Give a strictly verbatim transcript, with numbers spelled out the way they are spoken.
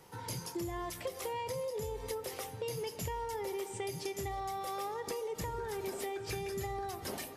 लाख कर ले तू इनकार सजना, दिलदार सजना।